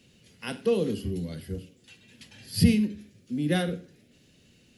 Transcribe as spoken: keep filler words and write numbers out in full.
a todos los uruguayos sin mirar